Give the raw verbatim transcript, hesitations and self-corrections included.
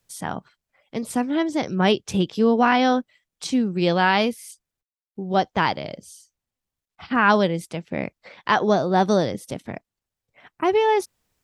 self. And sometimes it might take you a while to realize what that is, how it is different, at what level it is different. I realized